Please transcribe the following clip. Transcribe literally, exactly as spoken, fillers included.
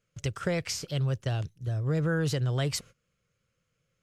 the creeks and with the, the rivers and the lakes.